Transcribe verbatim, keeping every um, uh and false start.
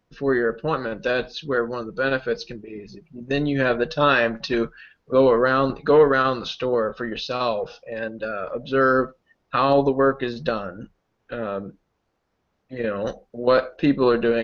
for your appointment, that's where one of the benefits can be. Is if you, then you have the time to go around go around the store for yourself and uh, observe how the work is done. Um, you know, what people are doing